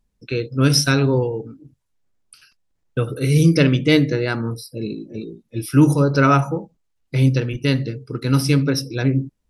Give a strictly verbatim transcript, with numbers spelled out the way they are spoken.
que no es algo, lo- es intermitente, digamos, el, el- el flujo de trabajo es intermitente, porque no siempre es la misma.